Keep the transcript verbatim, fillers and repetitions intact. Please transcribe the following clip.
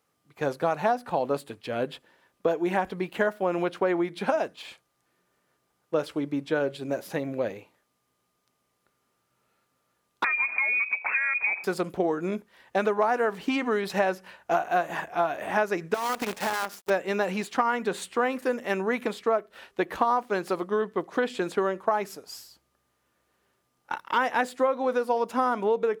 because God has called us to judge, but we have to be careful in which way we judge, lest we be judged in that same way. Is important, and the writer of Hebrews has uh, uh, uh, has a daunting task that in that he's trying to strengthen and reconstruct the confidence of a group of Christians who are in crisis. I, I struggle with this all the time. A little bit of